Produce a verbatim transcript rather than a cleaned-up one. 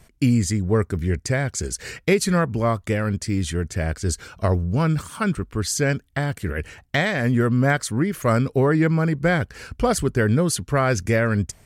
easy work of your taxes. H and R Block guarantees your taxes are one hundred percent accurate and your max refund or your money back. Plus, with their no surprise guarantee,